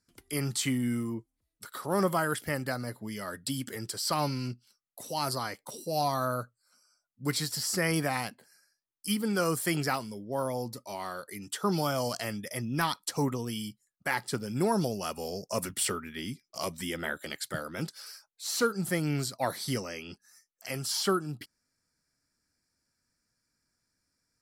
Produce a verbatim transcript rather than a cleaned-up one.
into the coronavirus pandemic. We are deep into some quasi-quar, which is to say that even though things out in the world are in turmoil and and not totally back to the normal level of absurdity of the American experiment, certain things are healing and certain